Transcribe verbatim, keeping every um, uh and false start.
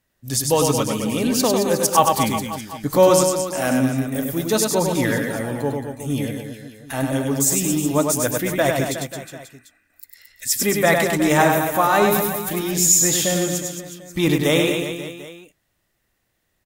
disposable email, so it's up to you. Because um, if we just go here, I will go here, and I will see what's the free package. It's free package. We have five free sessions per day.